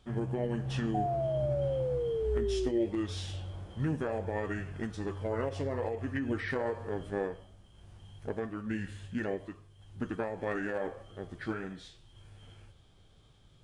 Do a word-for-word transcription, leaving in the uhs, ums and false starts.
We're going to install this new valve body into the car. I also want to, I'll give you a shot of, uh, of underneath, you know, the, with the valve body out of the trans.